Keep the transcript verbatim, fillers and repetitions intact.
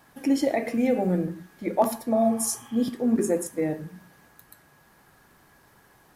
Schriftliche Erklärungen, die oftmals nicht umgesetzt werden.